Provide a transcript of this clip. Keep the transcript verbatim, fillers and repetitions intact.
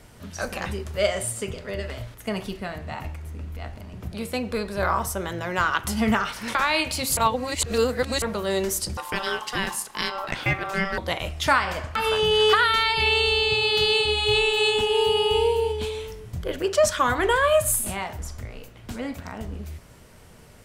I'm just okay. gonna do this to get rid of it. It's gonna keep coming back. It's gonna keep happening. You think boobs are awesome and they're not. They're not. Try to sell balloons to the front of your chest and have a normal day. Try it. Hi. Hi. Did we just harmonize? Yeah, it was great. I'm really proud of you.